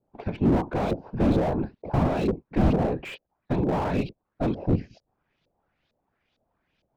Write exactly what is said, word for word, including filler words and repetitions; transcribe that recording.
Cefnogaeth Elen Cai Garej yn wai ymhlith.